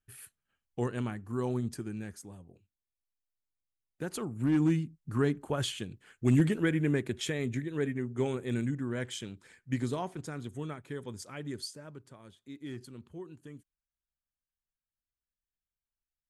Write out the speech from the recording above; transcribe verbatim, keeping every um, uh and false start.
or am I growing to the next level? That's a really great question. When you're getting ready to make a change, you're getting ready to go in a new direction, because oftentimes if we're not careful, this idea of sabotage, it's an important thing